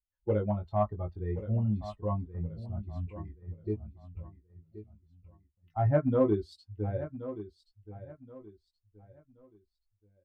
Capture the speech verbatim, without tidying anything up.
What I want to talk about today only sprung from what I saw history. It didn't sprung. I have noticed that I have noticed that I have noticed that I have noticed that